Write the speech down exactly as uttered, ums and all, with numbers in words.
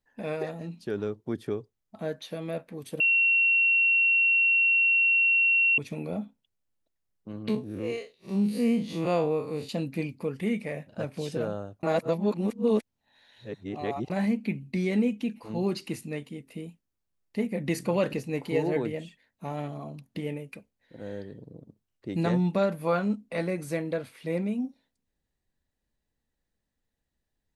अ, चलो पूछो। अच्छा मैं पूछ रहा पूछूंगा। हम्म। तुमसे तुमसे जुड़ा हुआ क्वेश्चन बिल्कुल ठीक है, मैं पूछ अच्छा। रहा हूँ ना तो वो मुझको रेडी रेडी। आना है कि डीएनए की हम्म। खोज किसने की थी। ठीक है, डिस्कवर की किसने किया था खोज। डीएनए। हाँ, डीएनए का। अरे ठीक है। Number one, Alexander Fleming.